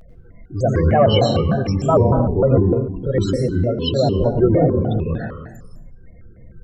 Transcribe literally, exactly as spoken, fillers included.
Zapytała się o małą, której sobie zobaczyła po